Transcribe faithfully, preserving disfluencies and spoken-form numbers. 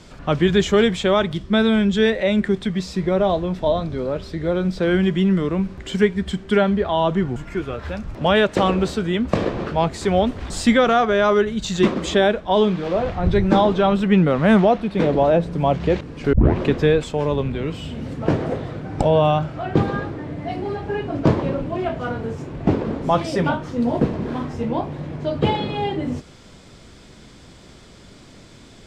Ha bir de şöyle bir şey var, gitmeden önce en kötü bir sigara alın falan diyorlar. Sigaranın sebebini bilmiyorum. Sürekli tüttüren bir abi bu. Gözüküyor zaten. Maya tanrısı diyeyim. Maximon. Sigara veya böyle içecek bir şeyler alın diyorlar. Ancak ne alacağımızı bilmiyorum. And what do you think about the market? Şöyle markete soralım diyoruz. Hola. Maximo. Maximo. Maximo. So,